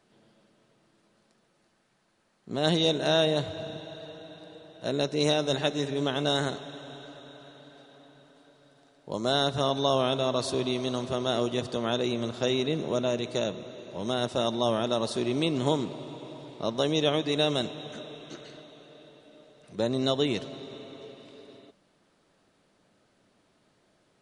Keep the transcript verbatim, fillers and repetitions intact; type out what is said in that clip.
ما هي الآية التي هذا الحديث بمعناها؟ وما أفاء الله على رسوله منهم فما أوجفتم عليه من خيل ولا ركاب. وما أفاء الله على رسوله منهم، الضمير يعود إلى من؟ بني النضير.